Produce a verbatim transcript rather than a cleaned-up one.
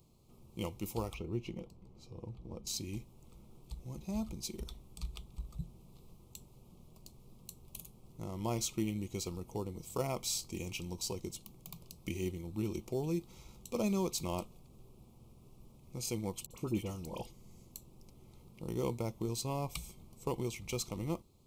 you know, before actually reaching it. So let's see what happens here. Now on my screen, because I'm recording with Fraps, the engine looks like it's behaving really poorly, but I know it's not. This thing works pretty darn well. There we go, back wheels off, front wheels are just coming up.